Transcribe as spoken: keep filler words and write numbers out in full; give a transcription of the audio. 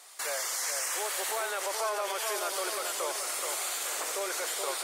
Вот буквально попала машина только что. Только что.